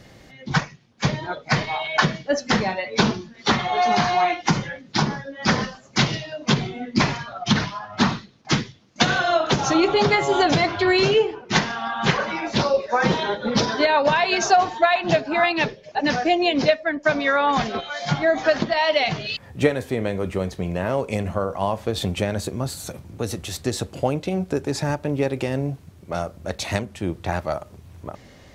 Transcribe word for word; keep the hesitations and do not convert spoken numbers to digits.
Okay, well, let's forget it. There's no point. So you think this is a victory? Yeah, why are you so frightened of hearing a, an opinion different from your own? You're pathetic. Janice Fiamengo joins me now in her office. And Janice, it must, was it just disappointing that this happened yet again? Uh, attempt to, to have a